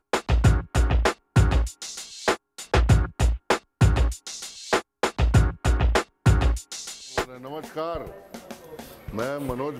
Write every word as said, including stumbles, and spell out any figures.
नमस्कार, मैं मनोज